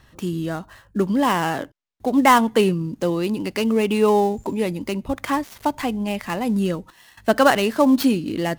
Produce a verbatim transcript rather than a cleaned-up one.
thì uh, đúng là cũng đang tìm tới những cái kênh radio cũng như là những kênh podcast phát thanh nghe khá là nhiều. Và các bạn ấy không chỉ là